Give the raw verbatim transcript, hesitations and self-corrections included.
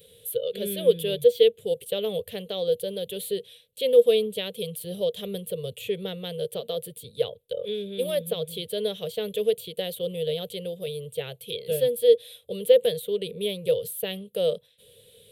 责。可是我觉得这些婆比较让我看到了真的就是进入婚姻家庭之后他们怎么去慢慢的找到自己要的。嗯，因为早期真的好像就会期待说女人要进入婚姻家庭，甚至我们这本书里面有三个